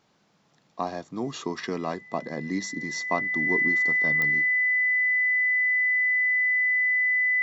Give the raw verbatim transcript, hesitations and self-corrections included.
I have no social life but at least it is fun to work with the family